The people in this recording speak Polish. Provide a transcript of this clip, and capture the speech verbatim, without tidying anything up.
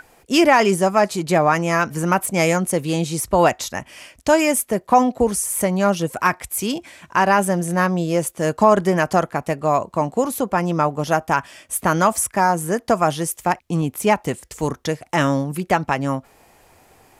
i realizować działania wzmacniające więzi społeczne. To jest konkurs Seniorzy w Akcji, a razem z nami jest koordynatorka tego konkursu, pani Małgorzata Stanowska z Towarzystwa Inicjatyw Twórczych E. Witam panią